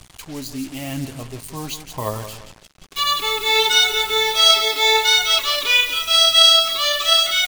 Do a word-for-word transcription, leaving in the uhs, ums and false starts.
towards the end of the first part.